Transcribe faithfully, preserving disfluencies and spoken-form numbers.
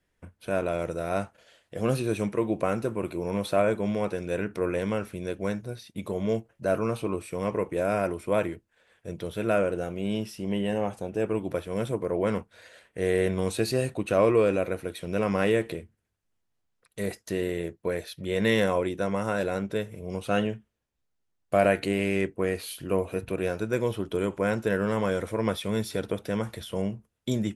O sea, la verdad es una situación preocupante porque uno no sabe cómo atender el problema al fin de cuentas y cómo darle una solución apropiada al usuario. Entonces, la verdad a mí sí me llena bastante de preocupación eso, pero bueno, eh, no sé si has escuchado lo de la reflexión de la malla que este, pues viene ahorita más adelante, en unos años, para que pues los estudiantes de consultorio puedan tener una mayor formación en ciertos temas que son indispensables